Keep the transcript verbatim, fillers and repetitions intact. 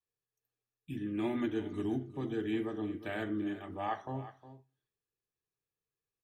Il nome del gruppo deriva da un termine navajo